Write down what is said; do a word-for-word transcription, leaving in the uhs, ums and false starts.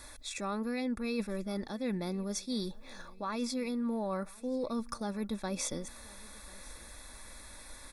Stronger and braver than other men was he, wiser and more full of clever devices.